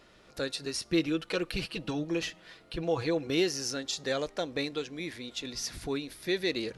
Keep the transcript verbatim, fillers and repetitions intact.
desse período, que era o Kirk Douglas, que morreu meses antes dela, também em dois mil e vinte. Ele se foi em fevereiro.